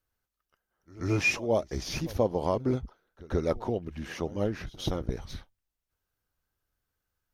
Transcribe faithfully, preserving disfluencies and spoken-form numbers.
Le choix est si favorable que la courbe du chômage s'inverse.